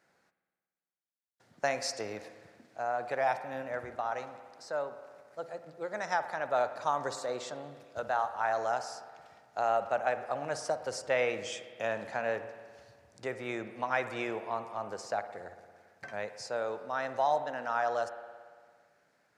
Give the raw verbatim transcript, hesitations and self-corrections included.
Thanks, Steve. Uh, good afternoon, everybody. So, look, we're going to have kind of a conversation about I L S, uh, but I, I want to set the stage and kind of give you my view on, on the sector, right? So, my involvement in I L S